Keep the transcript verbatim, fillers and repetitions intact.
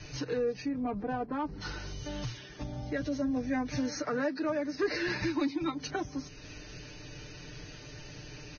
Firma Brada. Ja to zamówiłam przez Allegro, jak zwykle, bo nie mam czasu.